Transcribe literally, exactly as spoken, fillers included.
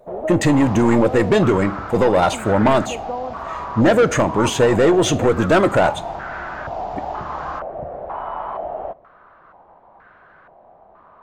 continue doing what they've been doing for the last four months. Never Trumpers say they will support the Democrats.